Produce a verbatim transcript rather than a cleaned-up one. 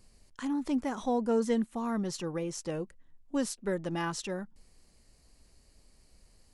"I don't think that hole goes in far, Mister Raystoke," whispered the master.